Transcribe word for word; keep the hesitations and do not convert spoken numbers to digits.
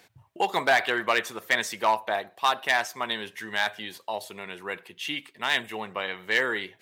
Welcome back, everybody, to the Fantasy Golf Bag Podcast. My name is Drew Matthews, also known as Red Kachik, and I am joined by a very